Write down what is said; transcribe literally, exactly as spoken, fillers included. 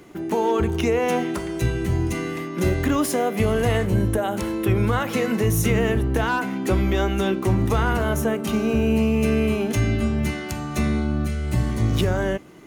Porque me cruza violenta tu imagen desierta, cambiando el compás aquí. Ya